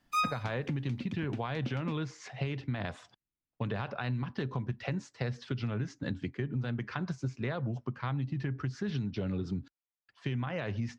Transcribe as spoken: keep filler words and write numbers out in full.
gehalten mit dem Titel Why Journalists Hate Math. Und er hat einen Mathe-Kompetenztest für Journalisten entwickelt und sein bekanntestes Lehrbuch bekam den Titel Precision Journalism. Phil Meyer hieß